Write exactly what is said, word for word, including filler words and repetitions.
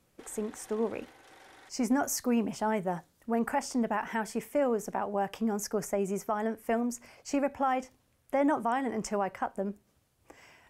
Sync story. She's not squeamish either. When questioned about how she feels about working on Scorsese's violent films, she replied, "They're not violent until I cut them."